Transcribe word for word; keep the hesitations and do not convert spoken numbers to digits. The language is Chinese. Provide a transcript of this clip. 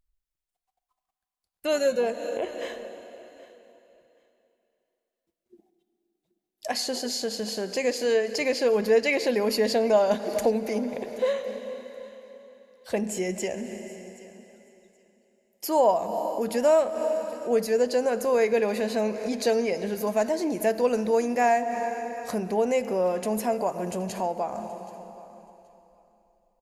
对对对，啊，是是是是是，这个是这个是，我觉得这个是留学生的通病，很节俭。做，我觉得，我觉得真的作为一个留学生，一睁眼就是做饭。但是你在多伦多应该很多那个中餐馆跟中超吧？